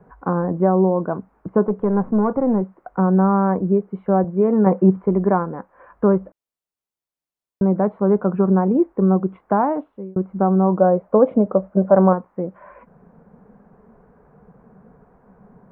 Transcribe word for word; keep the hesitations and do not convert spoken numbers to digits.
а, диалога. Все-таки насмотренность, она есть еще отдельно и в Телеграме. То есть, да, человек как журналист, ты много читаешь, и у тебя много источников информации.